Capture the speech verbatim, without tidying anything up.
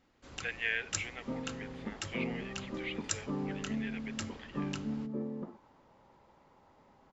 Daniel, jeune apprenti médecin, rejoint une équipe de chasseurs pour éliminer la bête meurtrière.